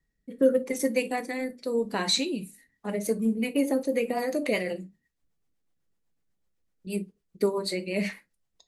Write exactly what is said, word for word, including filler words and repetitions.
विविधता से देखा जाए तो काशी, और ऐसे घूमने के हिसाब से देखा जाए तो केरल। ये दो जगह।